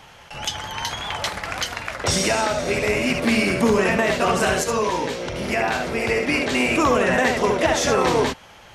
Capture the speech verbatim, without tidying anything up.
Qui a pris les hippies pour les mettre dans un seau? Qui a pris les beatniks pour les mettre au cachot?